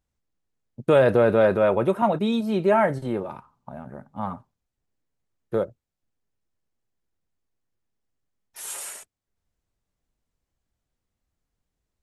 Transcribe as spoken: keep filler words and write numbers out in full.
对对对对，我就看过第一季、第二季吧，好像是啊。对，